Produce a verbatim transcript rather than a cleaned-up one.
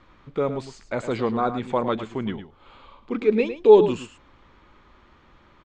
essa jornada em forma de funil. Porque nem todos